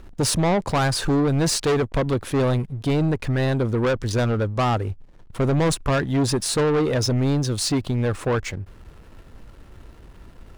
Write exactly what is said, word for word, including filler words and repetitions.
The small class who, in this state of public feeling, gain the command of the representative body, for the most part use it solely as a means of seeking their fortune.